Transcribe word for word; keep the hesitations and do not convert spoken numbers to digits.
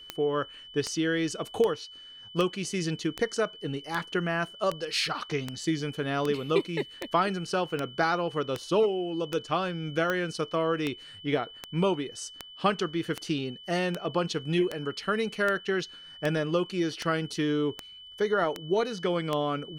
for this series. Of course, Loki season two picks up in the aftermath of the shocking season finale when Loki finds himself in a battle for the soul of the Time Variance Authority. You got Mobius, Hunter B fifteen, and a bunch of new and returning characters. And then Loki is trying to figure out what is going on